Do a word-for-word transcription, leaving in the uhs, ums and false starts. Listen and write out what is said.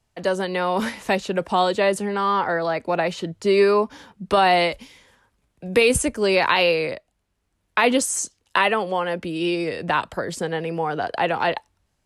doesn't know if I should apologize or not, or like what I should do. But basically, I, I just, I don't want to be that person anymore. That I don't, I,